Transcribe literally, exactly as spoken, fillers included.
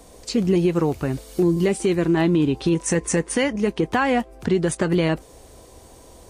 Ч для Европы, У для Северной Америки и Ц Ц Ц для Китая, предоставляя